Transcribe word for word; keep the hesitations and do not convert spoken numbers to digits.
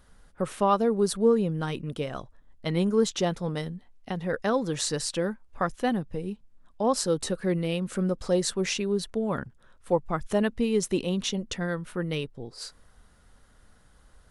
Her father was William Nightingale, an English gentleman, and her elder sister, Parthenope, also took her name from the place where she was born, for Parthenope is the ancient term for Naples.